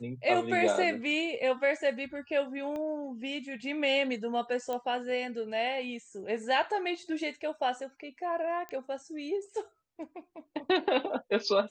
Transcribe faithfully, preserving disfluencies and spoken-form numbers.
Nem eu percebi, ligado. eu percebi porque eu vi um vídeo de meme de uma pessoa fazendo, né, isso, exatamente do jeito que eu faço. Eu fiquei, caraca, eu faço isso. Eu sou